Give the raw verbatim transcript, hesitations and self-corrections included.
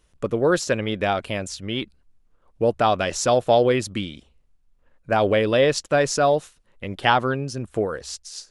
But the worst enemy thou canst meet wilt thou thyself always be. Thou waylayest thyself in caverns and forests.